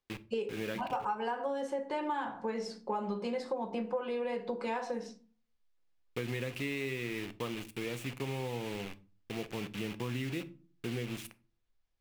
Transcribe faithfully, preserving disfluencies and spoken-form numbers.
Y pues mira bueno, que, hablando de ese tema, pues cuando tienes como tiempo libre, ¿tú qué haces? pues mira que cuando estoy así como, como con tiempo libre, pues me gusta